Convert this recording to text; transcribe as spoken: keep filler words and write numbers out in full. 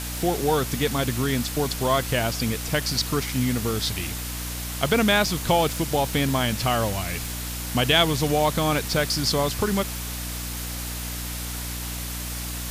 Fort Worth to get my degree in sports broadcasting at Texas Christian University. I've been a massive college football fan my entire life. My dad was a walk-on at Texas, so I was pretty much